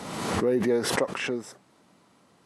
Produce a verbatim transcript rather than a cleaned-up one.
radio structures.